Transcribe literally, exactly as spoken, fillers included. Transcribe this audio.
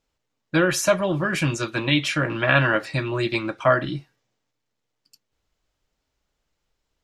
There are several versions of the nature and manner of him leaving the party.